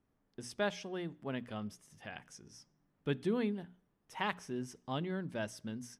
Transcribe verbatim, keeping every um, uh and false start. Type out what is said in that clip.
especially when it comes to taxes. But doing taxes on your investments